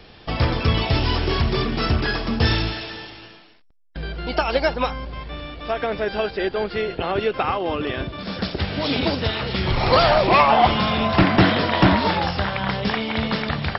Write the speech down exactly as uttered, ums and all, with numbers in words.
你打人干什么？他刚才抄写东西，然后又打我脸。我你不。